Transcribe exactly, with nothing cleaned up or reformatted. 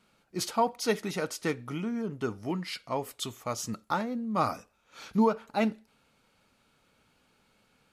ist hauptsächlich als der glühende Wunsch aufzufassen, einmal, nur ein